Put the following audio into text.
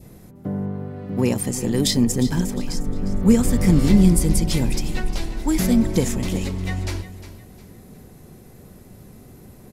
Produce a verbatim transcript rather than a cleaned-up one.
We offer solutions and pathways. We offer convenience and security. We think differently.